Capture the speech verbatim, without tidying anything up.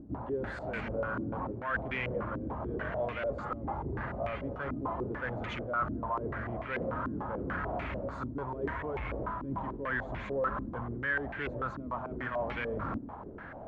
gifts and the, and the marketing and the, the, all of that stuff. Uh, be thankful for the things that you have in your life and be grateful for your faith. This has been Lightfoot. Thank you for all your support, and Merry Christmas and have a happy holiday.